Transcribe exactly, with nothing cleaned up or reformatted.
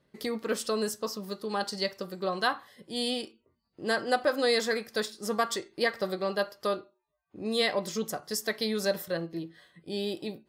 w taki uproszczony sposób wytłumaczyć, jak to wygląda i na, na pewno jeżeli ktoś zobaczy, jak to wygląda, to to nie odrzuca. To jest takie user-friendly. I, i